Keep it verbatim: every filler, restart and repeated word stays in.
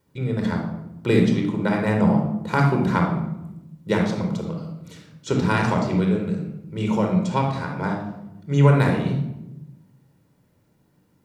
ยิ่งนี้นะครับเปลี่ยนชีวิตคุณได้แน่นอนถ้าคุณทำอย่างสม่ำเสมอสุดท้ายขอทิ้งไว้เรื่องหนึ่งมีคนชอบถามว่ามีวันไหน